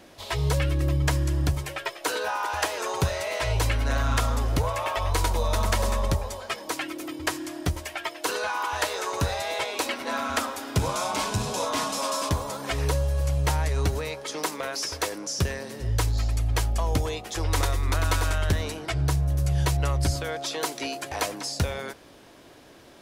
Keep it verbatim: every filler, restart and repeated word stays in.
Awake to my mind, not searching the answer.